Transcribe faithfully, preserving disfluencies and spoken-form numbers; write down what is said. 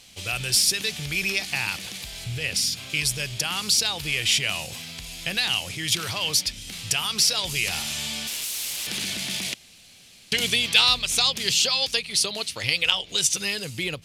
On the Civic Media app. This is the Dom Salvia Show. And now, here's your host, Dom Salvia. To the Dom Salvia Show. Thank you so much for hanging out, listening, and being a